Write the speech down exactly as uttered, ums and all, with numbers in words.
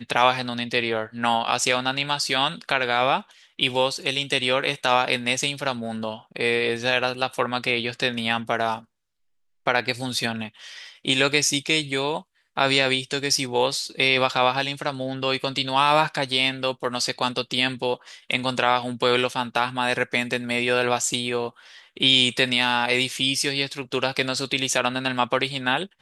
entrabas en un interior. No, hacía una animación, cargaba y vos, el interior, estaba en ese inframundo. Eh, esa era la forma que ellos tenían para, para que funcione. Y lo que sí que yo había visto que si vos eh, bajabas al inframundo y continuabas cayendo por no sé cuánto tiempo, encontrabas un pueblo fantasma de repente en medio del vacío y tenía edificios y estructuras que no se utilizaron en el mapa original.